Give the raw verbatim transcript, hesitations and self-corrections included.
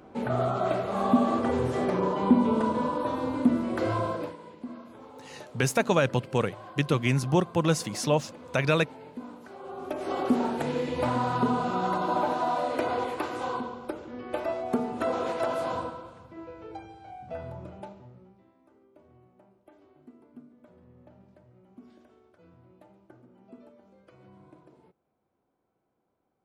Bez takové podpory by to Ginsburg podle svých slov tak daleko